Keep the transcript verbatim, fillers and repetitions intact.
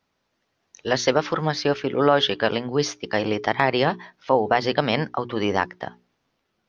La seva formació filològica, lingüística i literària fou bàsicament autodidacta.